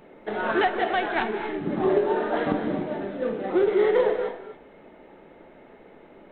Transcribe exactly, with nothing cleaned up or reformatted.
Look at my dress.